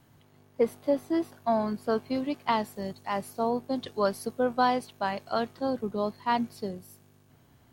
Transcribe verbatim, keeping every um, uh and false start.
His thesis on sulfuric acid as solvent was supervised by Arthur Rudolf Hansuse.